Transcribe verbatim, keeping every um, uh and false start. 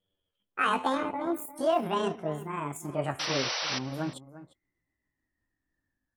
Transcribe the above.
Ah, eu tenho uns de eventos, né, assim, que eu já fui. Uns antigos.